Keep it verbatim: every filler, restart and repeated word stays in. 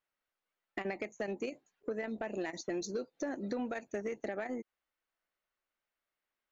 En aquest sentit, podem parlar sens dubte d'un vertader treball